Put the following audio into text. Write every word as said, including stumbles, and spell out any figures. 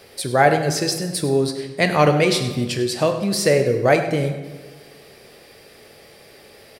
Writing assistant tools and automation features help you say the right thing